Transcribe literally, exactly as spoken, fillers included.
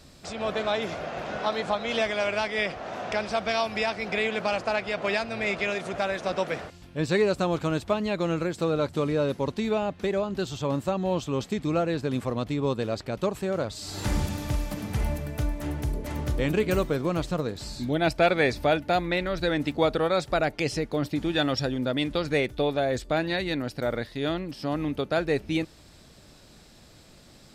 Tengo ahí a mi familia, que la verdad que, que nos ha pegado un viaje increíble para estar aquí apoyándome y quiero disfrutar de esto a tope. Enseguida estamos con España, con el resto de la actualidad deportiva, pero antes os avanzamos los titulares del informativo de las catorce horas. Enrique López, buenas tardes. Buenas tardes. Faltan menos de veinticuatro horas para que se constituyan los ayuntamientos de toda España y en nuestra región son un total de cien...